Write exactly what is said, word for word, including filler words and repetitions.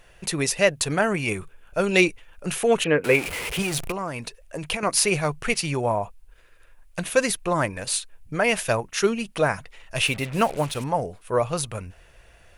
into his head to marry you. Only, unfortunately, he is blind and cannot see how pretty you are." And for this blindness, Maya felt truly glad, as she did not want a mole for a husband.